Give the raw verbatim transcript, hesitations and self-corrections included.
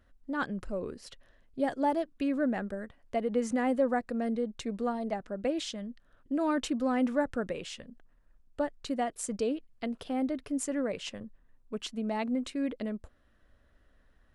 not imposed. Yet let it be remembered that it is neither recommended to blind approbation nor to blind reprobation, but to that sedate and candid consideration which the magnitude and importance